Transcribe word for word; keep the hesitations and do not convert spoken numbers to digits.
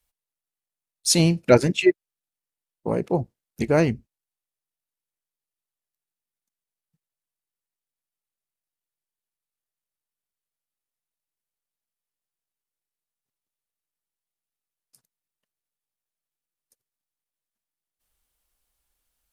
Sim, presenteísimo. Vai, pô. Diga aí.